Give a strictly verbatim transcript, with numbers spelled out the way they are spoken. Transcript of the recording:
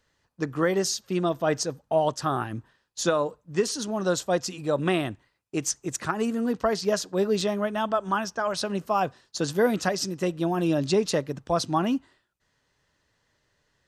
the greatest female fights of all time. So this is one of those fights that you go, man, it's it's kind of evenly priced. Yes, Weili Zhang right now about minus one seventy-five. So it's very enticing to take Joanna Jędrzejczyk at the plus money.